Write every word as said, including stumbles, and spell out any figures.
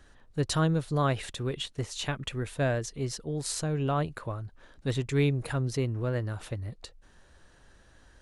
The time of life to which this chapter refers is all so like one that a dream comes in well enough in it.